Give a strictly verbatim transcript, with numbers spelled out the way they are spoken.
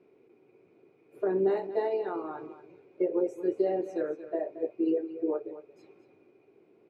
From that day on, it was the desert that would be important.